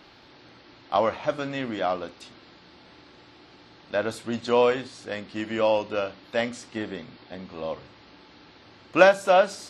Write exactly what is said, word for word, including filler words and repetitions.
our heavenly reality. Let us rejoice and give you all the thanksgiving and glory. Bless us